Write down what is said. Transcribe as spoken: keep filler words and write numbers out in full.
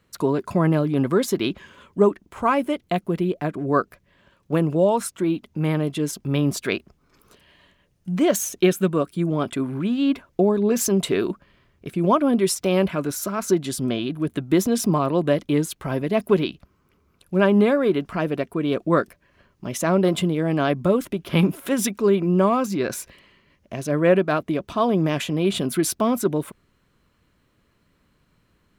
School at Cornell University, wrote Private Equity at Work: When Wall Street Manages Main Street. This is the book you want to read or listen to if you want to understand how the sausage is made with the business model that is private equity. When I narrated Private Equity at Work, my sound engineer and I both became physically nauseous as I read about the appalling machinations responsible for